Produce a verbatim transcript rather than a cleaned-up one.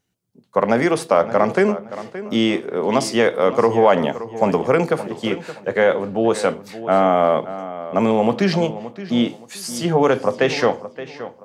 Коронавірус та карантин, і у нас є коригування фондових ринків, які, яке відбулося на минулому тижні, і всі говорять про те, що